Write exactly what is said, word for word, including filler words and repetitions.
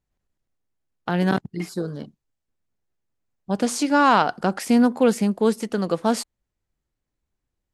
あれなんですよね。私が学生の頃専攻してたのがファッション